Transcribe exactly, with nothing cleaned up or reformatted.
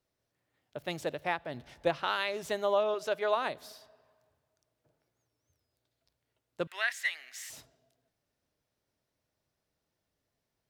of things that have happened, the highs and the lows of your lives, the blessings